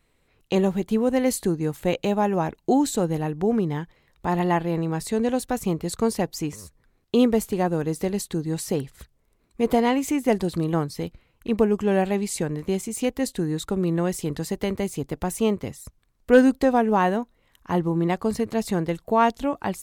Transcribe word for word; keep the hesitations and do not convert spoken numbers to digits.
El objetivo del estudio fue evaluar uso de la albúmina para la reanimación de los pacientes con sepsis. Investigadores del estudio SAFE. Metaanálisis del dos mil once involucró la revisión de diecisiete estudios con mil novecientos setenta y siete pacientes. Producto evaluado: albúmina concentración del cuatro al